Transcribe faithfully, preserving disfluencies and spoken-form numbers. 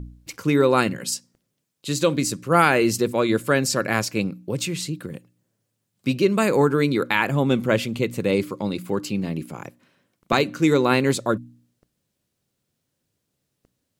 clear aligners. Just don't be surprised if all your friends start asking, what's your secret? Begin by ordering your at-home impression kit today for only fourteen ninety-five dollars. Byte clear aligners are